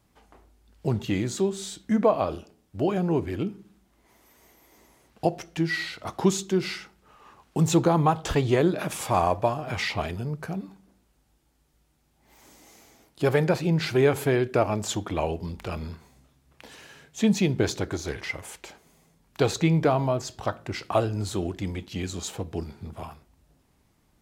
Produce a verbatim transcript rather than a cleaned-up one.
Und Jesus überall, wo er nur will, optisch, akustisch und sogar materiell erfahrbar erscheinen kann? Ja, wenn das Ihnen schwerfällt, daran zu glauben, dann sind Sie in bester Gesellschaft. Das ging damals praktisch allen so, die mit Jesus verbunden waren.